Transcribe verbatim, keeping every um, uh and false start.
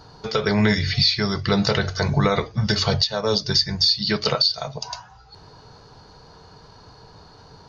Se trata de un edificio de planta rectangular de fachadas de sencillo trazado.